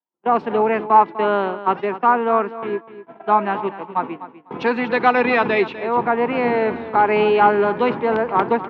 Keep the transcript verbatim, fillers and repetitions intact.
Vreau să le urez baftă adversarilor și Doamne ajută, numai bine. Ce zici de galeria de aici? E o galerie care e al doisprezecelea